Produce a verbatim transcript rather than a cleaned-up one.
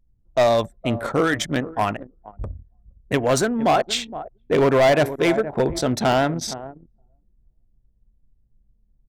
of encouragement on it. It wasn't much. They would write a favorite quote sometimes.